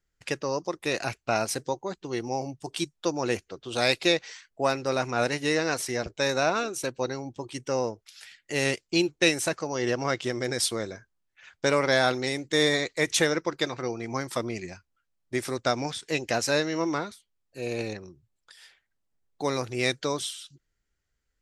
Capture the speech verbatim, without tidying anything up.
que todo porque hasta hace poco estuvimos un poquito molestos. Tú sabes que cuando las madres llegan a cierta edad se ponen un poquito eh, intensas, como diríamos aquí en Venezuela, pero realmente es chévere porque nos reunimos en familia. Disfrutamos en casa de mi mamá, eh, con los nietos.